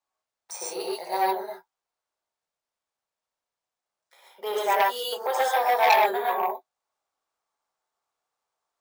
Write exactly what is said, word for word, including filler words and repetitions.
Sí, es la verdad. Desde aquí, muchas gracias a la luna, ¿no?